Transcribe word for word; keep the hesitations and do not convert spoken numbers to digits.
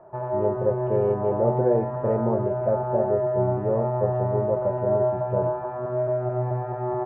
mientras que en el otro extremo Necaxa descendió por segunda ocasión en su historia.